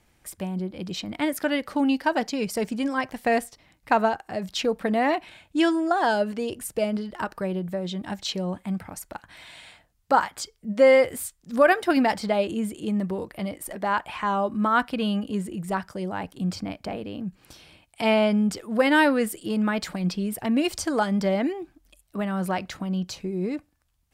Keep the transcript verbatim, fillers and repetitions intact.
expanded edition. And it's got a cool new cover too. So if you didn't like the first cover of Chillpreneur, you'll love the expanded, upgraded version of Chill and Prosper. But the what I'm talking about today is in the book, and it's about how marketing is exactly like internet dating. And when I was in my twenties, I moved to London when I was like twenty-two.